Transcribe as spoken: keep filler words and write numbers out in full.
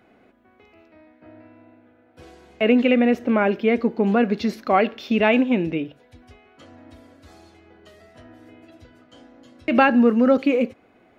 Pairing के लिए मैंने इस्तेमाल किया है कुकुम्बर विच इज़ कॉल्ड खीरा इन हिंदी। के बाद मुरमुरों की एक